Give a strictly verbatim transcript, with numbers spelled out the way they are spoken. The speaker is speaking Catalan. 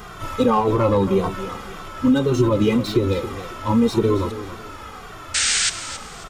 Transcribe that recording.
Era obra del diable, una desobediència d'Éu, el més greu dels